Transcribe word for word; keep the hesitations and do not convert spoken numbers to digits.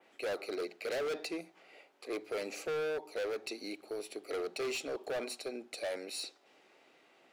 calculate gravity. three point four, gravity equals to gravitational constant times